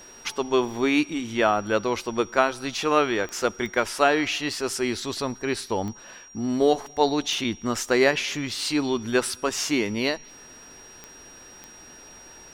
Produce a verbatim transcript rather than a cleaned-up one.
чтобы вы и я, для того, чтобы каждый человек, соприкасающийся с Иисусом Христом, мог получить настоящую силу для спасения